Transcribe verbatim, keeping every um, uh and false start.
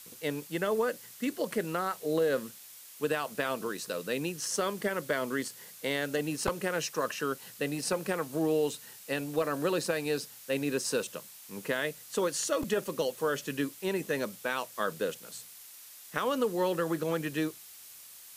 And you know what? People cannot live without boundaries, though. They need some kind of boundaries, and they need some kind of structure. They need some kind of rules. And what I'm really saying is they need a system, okay? So it's so difficult for us to do anything about our business. How in the world are we going to do